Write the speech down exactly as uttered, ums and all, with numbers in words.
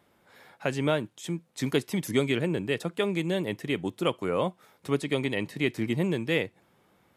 하지만 지금까지 팀이 두 경기를 했는데 첫 경기는 엔트리에 못 들었고요. 두 번째 경기는 엔트리에 들긴 했는데